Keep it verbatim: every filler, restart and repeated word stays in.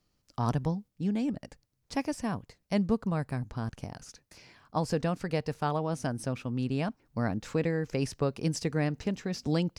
Audible, you name it. Check us out and bookmark our podcast. Also, don't forget to follow us on social media. We're on Twitter, Facebook, Instagram, Pinterest, LinkedIn.